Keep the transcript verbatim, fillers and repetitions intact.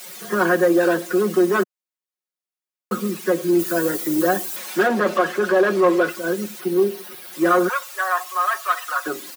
sahada yarattığı güzel müstakil hikayesinde ben de başka kalem yoldaşlarım kimi yazıp yaratmaya başladım.